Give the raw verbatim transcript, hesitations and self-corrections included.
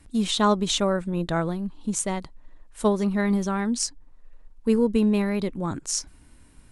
"You shall be sure of me, darling," he said, folding her in his arms. "We will be married at once."